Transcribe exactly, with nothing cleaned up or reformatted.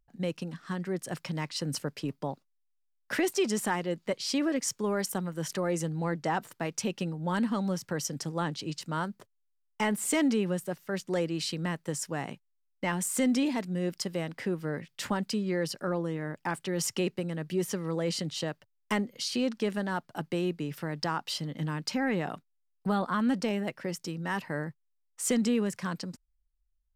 making hundreds of connections for people. Christy decided that she would explore some of the stories in more depth by taking one homeless person to lunch each month. And Cindy was the first lady she met this way. Now, Cindy had moved to Vancouver twenty years earlier after escaping an abusive relationship, and she had given up a baby for adoption in Ontario. Well, on the day that Christy met her, Cindy was contemplating